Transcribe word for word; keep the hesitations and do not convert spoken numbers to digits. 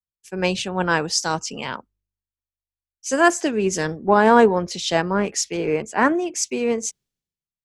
information when I was starting out. So that's the reason why I want to share my experience and the experience